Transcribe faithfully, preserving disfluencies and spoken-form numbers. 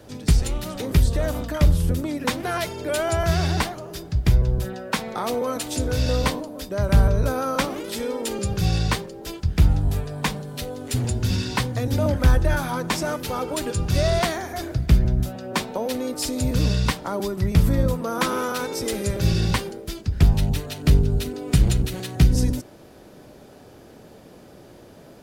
If Steph comes for me tonight, girl, I want you to know that I love you. And no matter how tough I would appear, only to you I would reveal my tears.